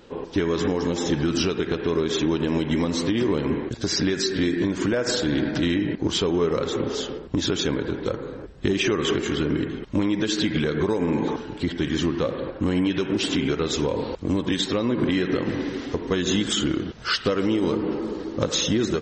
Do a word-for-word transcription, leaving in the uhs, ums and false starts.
Те возможности бюджета, которые сегодня мы демонстрируем, это следствие инфляции и курсовой разницы. Не совсем это так. Я еще раз хочу заметить, мы не достигли огромных каких-то результатов, но и не допустили развала. Внутри страны при этом оппозицию штормило от съезда